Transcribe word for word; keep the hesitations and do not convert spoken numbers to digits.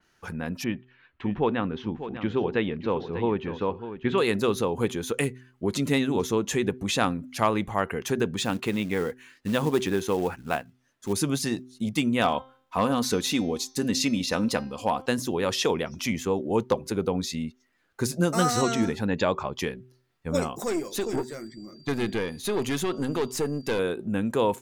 很难去突破那样的束缚。就是我在演奏的时候会觉得说，比如说我演奏的时候我会觉得说，哎，我今天如果说吹的不像 Charlie Parker， 吹的不像 Kenny Garrett， 人家会不会觉得说我很烂？我是不是一定要好像舍弃我真的心里想讲的话，但是我要秀两句说我懂这个东西？可是那那个时候就有点像在交考卷。有没有会有会有这样的情况？对对对，所以我觉得说能够真的能够